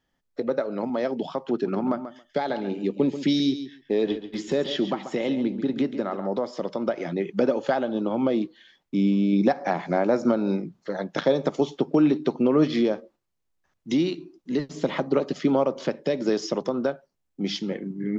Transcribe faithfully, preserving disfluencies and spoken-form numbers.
بداوا ان هم ياخدوا خطوه ان هم فعلا يكون في ريسيرش وبحث علمي كبير جدا على موضوع السرطان ده. يعني بداوا فعلا ان هم ي... ي... لا احنا لازما، تخيل انت في وسط كل التكنولوجيا دي لسه لحد دلوقتي في مرض فتاك زي السرطان ده مش م...